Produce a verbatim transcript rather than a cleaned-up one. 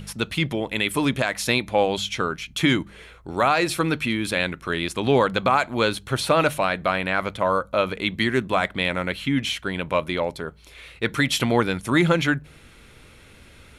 the people in a fully packed Saint Paul's Church to rise from the pews and praise the Lord. The bot was personified by an avatar of a bearded black man on a huge screen above the altar. It preached to more than three hundred